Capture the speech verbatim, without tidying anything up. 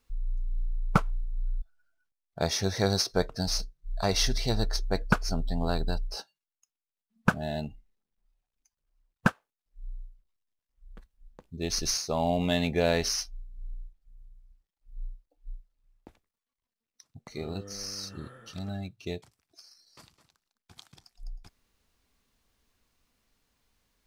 I should have expected I should have expected something like that. Man, this is so many guys. Okay, let's see. Can I get